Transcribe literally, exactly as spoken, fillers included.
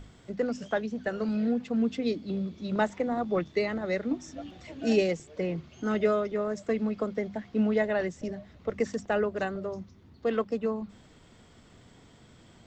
gente nos está visitando mucho, mucho y, y, y más que nada voltean a vernos y este, no, yo, yo estoy muy contenta y muy agradecida porque se está logrando pues lo que yo